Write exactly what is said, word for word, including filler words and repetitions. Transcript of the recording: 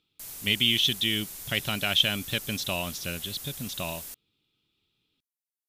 Maybe you should do python-m pip install instead of just pip install.